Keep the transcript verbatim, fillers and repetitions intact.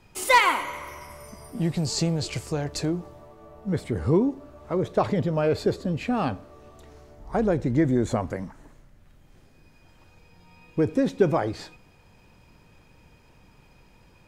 Sir! You can see Mister Flair too? Mister Who? I was talking to my assistant, Sean. I'd like to give you something. With this device,